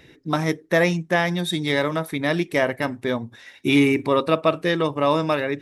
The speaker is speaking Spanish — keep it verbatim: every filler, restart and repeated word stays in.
más de treinta años sin llegar a una final y quedar campeón. Y por otra parte, los Bravos de Margarita